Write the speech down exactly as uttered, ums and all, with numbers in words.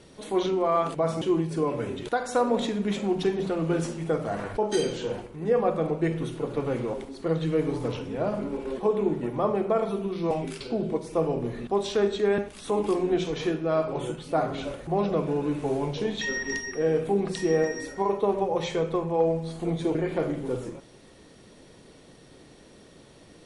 Tworzyła basen przy ulicy Łabędzie. Tak samo chcielibyśmy uczynić na lubelskich Tatarach. Po pierwsze, nie ma tam obiektu sportowego z prawdziwego zdarzenia. Po drugie, mamy bardzo dużo szkół podstawowych. Po trzecie, są to również osiedla osób starszych. Można byłoby połączyć e, funkcję sportowo-oświatową z funkcją rehabilitacyjną.